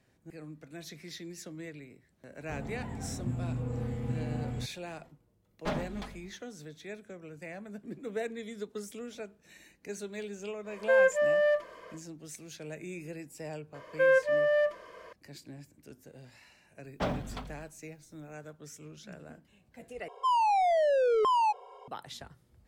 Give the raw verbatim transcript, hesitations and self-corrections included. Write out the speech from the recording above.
Ker pri naši hiši niso imeli radia, sem pa uh, šla pod eno hišo zvečer, ko je bila tema, da mi noben ni videl poslušati, ker so imeli zelo naglasne. In sem poslušala igrice ali pa pesmi, kakšne tudi uh, recitacije sem rada poslušala. Katera je vaša?